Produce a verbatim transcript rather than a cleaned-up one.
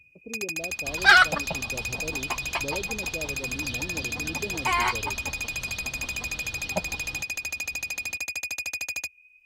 ರಾತ್ರಿಯೆಲ್ಲ ಕಾವಲು ಕಾಯುತ್ತಿದ್ದ ಭಟರು ಬೆಳಗಿನ ಜಾವದಲ್ಲಿ ಮೈಮರೆತು ನಿದ್ದೆ ಮಾಡುತ್ತಿದ್ದರು.